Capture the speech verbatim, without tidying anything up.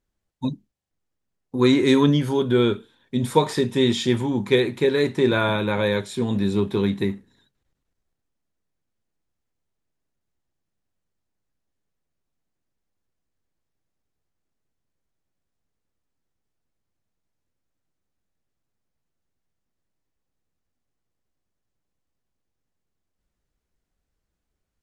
Oui, et au niveau de, une fois que c'était chez vous, que- quelle a été la, la réaction des autorités?